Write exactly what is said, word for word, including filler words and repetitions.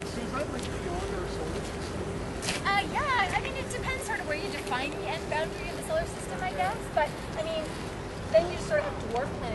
So is that like beyond our solar system? Uh, yeah, I mean, it depends sort of where you define the end boundary of the solar system, I guess. But, I mean, then you sort of have dwarf planets.